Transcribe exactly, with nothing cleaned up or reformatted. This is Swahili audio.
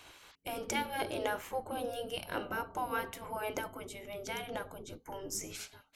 Entebbe ina fukwe nyingi ambapo watu huenda kujivinjari na kujipumzisha.